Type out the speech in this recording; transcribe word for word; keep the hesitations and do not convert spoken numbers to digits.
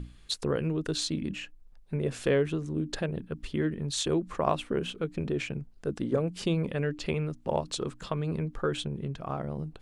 was threatened with a siege, and the affairs of the lieutenant appeared in so prosperous a condition that the young king entertained the thoughts of coming in person into Ireland.